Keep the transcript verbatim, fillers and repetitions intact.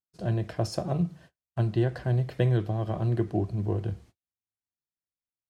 eine Kasse an, an der keine Quengelware angeboten wurde.